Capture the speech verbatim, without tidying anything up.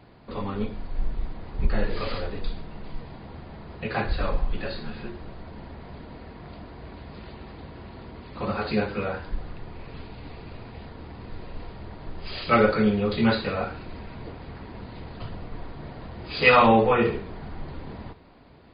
共に迎えることができ、感謝をいたします。このはちがつは我が国におきましては平和を覚える